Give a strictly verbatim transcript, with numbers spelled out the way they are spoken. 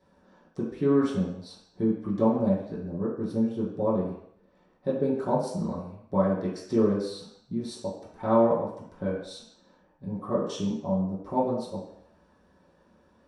The Puritans, who predominated in the representative body, had been constantly, by a dexterous use of the power of the purse, encroaching on the province of